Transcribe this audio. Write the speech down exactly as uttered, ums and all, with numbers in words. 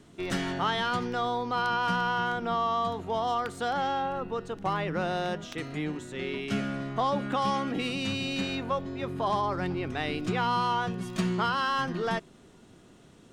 I am no man of war, sir, but a pirate ship you see. Oh, come heave up your fore and your main yards, and let